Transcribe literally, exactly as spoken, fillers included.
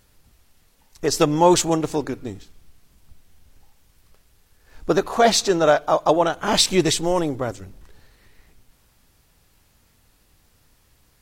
It's the most wonderful good news. But the question that I, I, I want to ask you this morning, brethren,